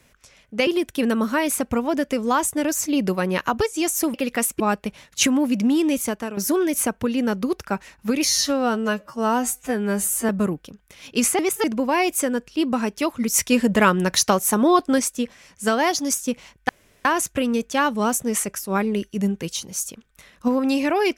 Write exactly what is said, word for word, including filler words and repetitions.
Дейлітків намагаються проводити власне розслідування, аби з'ясувати кілька співати, чому відмінниця та розумниця Поліна Дудка вирішила накласти на себе руки. І все відбувається на тлі багатьох людських драм, на кшталт самотності, залежності та та сприйняття власної сексуальної ідентичності. Головні герої